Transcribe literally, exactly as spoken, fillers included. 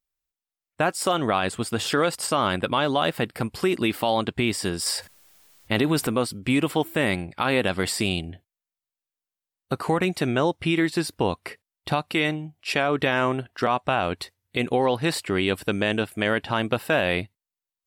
That sunrise was the surest sign that my life had completely fallen to pieces, and it was the most beautiful thing I had ever seen. According to Mel Peters' book, Tuck In, Chow Down, Drop Out, An Oral History of the Men of Maritime Buffet,